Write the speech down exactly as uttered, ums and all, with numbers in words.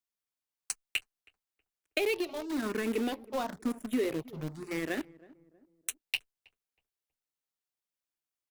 Ere gimomiyo rangi makwar thoth johero tedo gi hera?